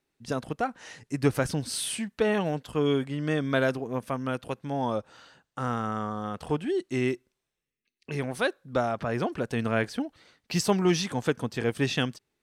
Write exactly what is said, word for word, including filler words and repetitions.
bien trop tard et de façon super entre guillemets maladro- enfin maladroitement euh, introduit et et en fait bah par exemple là t'as une réaction qui semble logique en fait quand il réfléchit un petit